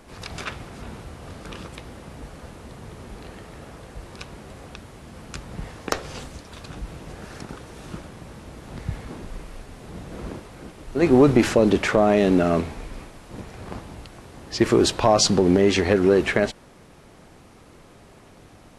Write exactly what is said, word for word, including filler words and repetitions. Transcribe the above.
I think it would be fun to try and um, see if it was possible to measure head-related transfer.